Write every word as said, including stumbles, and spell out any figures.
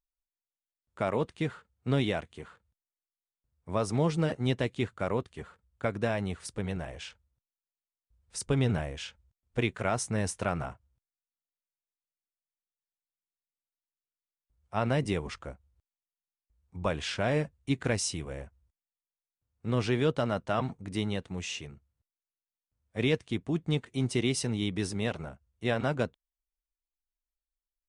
Коротких, но ярких. Возможно, не таких коротких, когда о них вспоминаешь. Вспоминаешь. Прекрасная страна. Она девушка. Большая и красивая. Но живет она там, где нет мужчин. Редкий путник интересен ей безмерно, и она готова